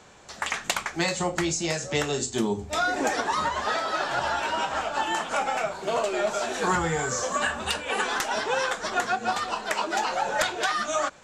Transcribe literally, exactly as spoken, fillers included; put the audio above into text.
Metro P C as billers do. It really is.